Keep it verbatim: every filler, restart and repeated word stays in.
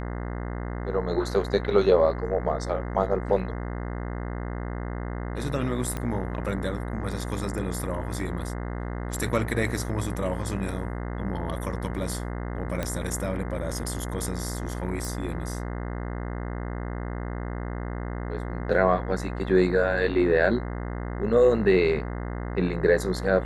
pero me gusta usted que lo llevaba como más, a- más al fondo. Eso también me gusta como aprender como esas cosas de los trabajos y demás. ¿Usted cuál cree que es como su trabajo soñado como a corto plazo? Como para estar estable, para hacer sus cosas, sus hobbies y demás. Pues un trabajo así que yo diga el ideal, uno donde el ingreso sea